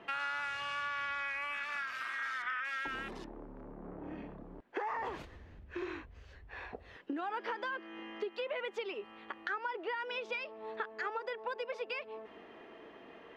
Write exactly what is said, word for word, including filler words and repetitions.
নরখাদক, তুই কি ভেবেছিলি আমার গ্রামে এসে আমাদের প্রতিবেশীকে